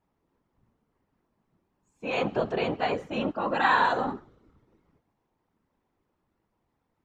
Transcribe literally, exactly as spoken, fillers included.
ciento treinta y cinco grados.